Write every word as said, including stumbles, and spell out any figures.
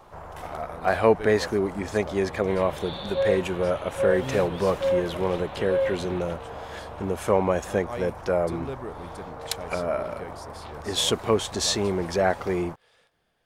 I hope basically what you think he is coming off the, the page of a, a fairy tale book. He is one of the characters in the in the film, I think, that um, uh, is supposed to seem exactly